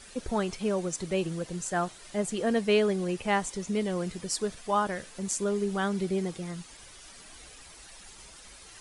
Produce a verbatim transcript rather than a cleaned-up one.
A point Hale was debating with himself as he unavailingly cast his minnow into the swift water and slowly wound it in again.